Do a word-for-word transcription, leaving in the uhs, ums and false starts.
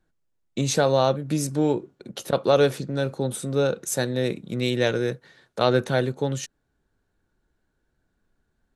İnşallah abi biz bu kitaplar ve filmler konusunda seninle yine ileride daha detaylı konuş.